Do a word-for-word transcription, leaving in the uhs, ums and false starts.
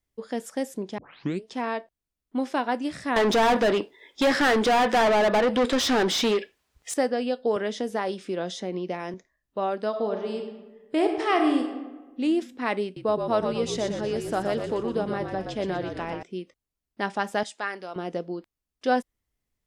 خسخس میکرد. ما فقط یه خنجر داریم، یه خنجر در برابر دوتا شمشیر. صدای قررش ضعیفی را شنیدند. واردا قرید: بپرید! لیف پرید، با پا روی شنهای ساحل فرود آمد و کناری غلتید. نفسش بند آمده بود.